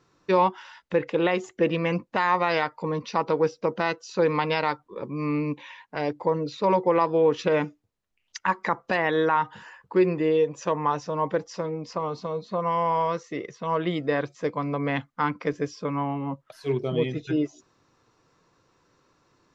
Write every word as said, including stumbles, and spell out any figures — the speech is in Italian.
perché lei sperimentava e ha cominciato questo pezzo in maniera mh, eh, con, solo con la voce a cappella, quindi insomma sono persone, sono, sono, sono, sì, sono leader secondo me, anche se sono assolutamente musicisti.